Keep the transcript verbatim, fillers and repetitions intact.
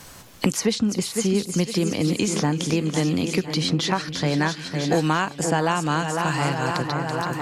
Inzwischen ist sie mit dem in Island lebenden ägyptischen Schachtrainer Omar Salama verheiratet.